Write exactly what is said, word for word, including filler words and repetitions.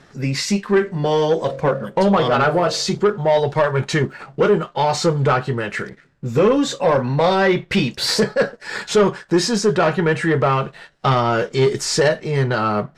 The Secret Mall Apartment. Oh my um, God, I watched Secret Mall Apartment too. What an awesome documentary. Those are my peeps. So this is a documentary about, uh, it's set in uh,